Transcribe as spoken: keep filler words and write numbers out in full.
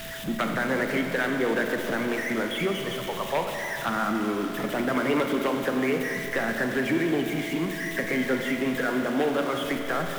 I per tant, en aquell tram hi haurà aquest tram més silenciós, més a poc a poc. Per tant, demanem a tothom també que ens ajudi moltíssim, que aquell doncs sigui un tram de molt de respecte